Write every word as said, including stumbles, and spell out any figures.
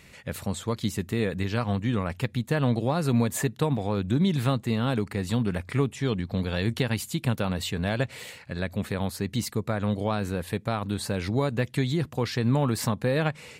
François qui s'était déjà rendu dans la capitale hongroise au mois de septembre deux mille vingt et un à l'occasion de la clôture du Congrès eucharistique international. La conférence épiscopale hongroise fait part de sa joie d'accueillir prochainement le Saint-Père